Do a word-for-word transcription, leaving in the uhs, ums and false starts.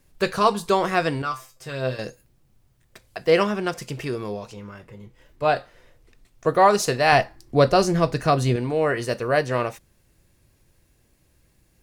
the Cubs don't have enough to... They don't have enough to compete with Milwaukee, in my opinion. But regardless of that, what doesn't help the Cubs even more is that the Reds are on a